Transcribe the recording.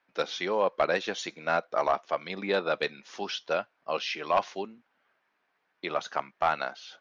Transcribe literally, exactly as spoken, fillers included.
documentació apareix assignat a la família de vent-fusta, el xilòfon i les campanes.